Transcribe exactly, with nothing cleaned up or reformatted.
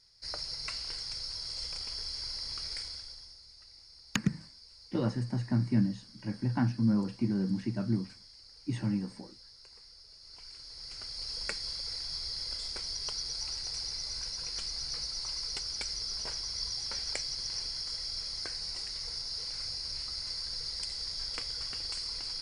Todas estas canciones reflejan su nuevo estilo de música blues y sonido folk.